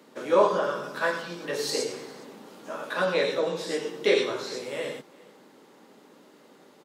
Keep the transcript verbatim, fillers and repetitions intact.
ယောဟန်အခန်းကြီးยี่สิบအခန်းငယ်三十တက်မှာဆိုရင်